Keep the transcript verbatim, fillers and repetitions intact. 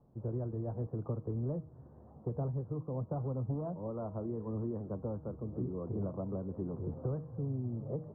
Editorial de Viajes El Corte Inglés. ¿Qué tal, Jesús? ¿Cómo estás? Buenos días. Hola, Javier. Buenos días. Encantado de estar contigo aquí en la Rambla de Mesiloque. Esto es un éxito.